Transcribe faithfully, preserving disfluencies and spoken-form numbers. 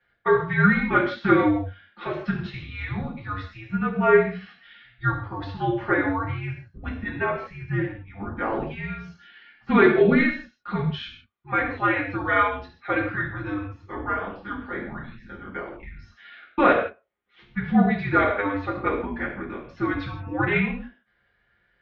are very much so custom to you, your season of life, your personal priorities within that season, your values. So I always coach my clients around how to create rhythms around their priorities and their values. But before we do that, I always talk about bookend rhythms. So it's your morning,